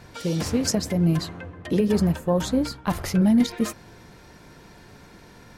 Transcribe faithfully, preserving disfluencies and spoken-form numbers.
Θύμσεις ασθενείς. Λίγες νεφώσεις, αυξημένες της